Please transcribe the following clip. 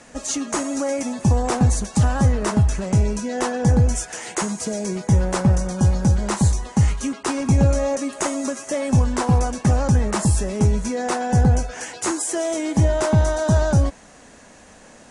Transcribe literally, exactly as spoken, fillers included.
What you've been waiting for, so tired of players and takers. You give your everything, but they want more. I'm coming to save you, to save you.